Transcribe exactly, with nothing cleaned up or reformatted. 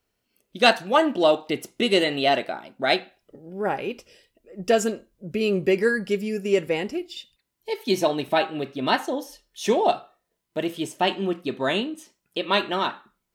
You got one bloke that's bigger than the other guy, right? Right. Doesn't being bigger give you the advantage? If you're only fighting with your muscles, sure. But if you're fighting with your brains, it might not.